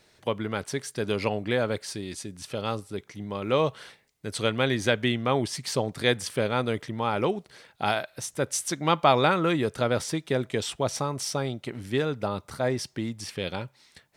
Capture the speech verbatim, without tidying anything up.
problématique, c'était de jongler avec ces, ces différences de climat-là. Naturellement, les habillements aussi qui sont très différents d'un climat à l'autre. Euh, statistiquement parlant, là, il a traversé quelques soixante-cinq villes dans treize pays différents.